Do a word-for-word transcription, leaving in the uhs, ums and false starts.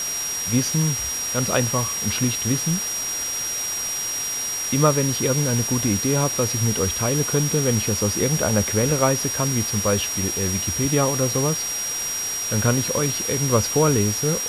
Wissen, ganz einfach und schlicht Wissen. Immer wenn ich irgendeine gute Idee habe, was ich mit euch teilen könnte, wenn ich das aus irgendeiner Quelle reißen kann, wie zum Beispiel äh, Wikipedia oder sowas, dann kann ich euch irgendwas vorlesen